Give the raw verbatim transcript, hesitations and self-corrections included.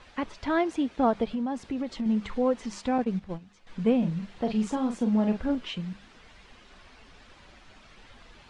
At times he thought that he must be returning towards his starting point, then that he saw someone approaching.